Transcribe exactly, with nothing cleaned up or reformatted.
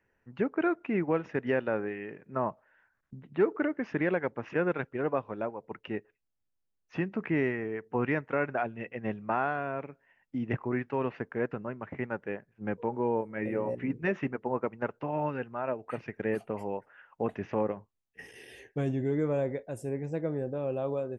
Yo creo que igual sería la de... No, yo creo que sería la capacidad de respirar bajo el agua, porque siento que podría entrar al- en el mar y descubrir todos los secretos, ¿no? Imagínate, me pongo medio Eh, fitness y me pongo a caminar todo el mar a buscar secretos o, o tesoro. Bueno, yo creo que para que- hacer esa caminata bajo el agua